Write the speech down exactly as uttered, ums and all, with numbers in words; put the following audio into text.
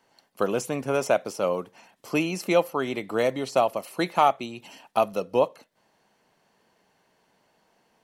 for listening to this episode. Please feel free to grab yourself a free copy of the book